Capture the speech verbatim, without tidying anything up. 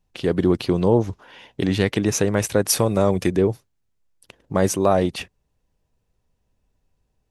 que abriu aqui o novo, ele já é aquele açaí mais tradicional, entendeu? Mais light.